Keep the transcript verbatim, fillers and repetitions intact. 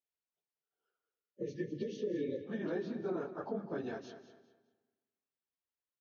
Els diputats tenien el privilegi d'anar acompanyats.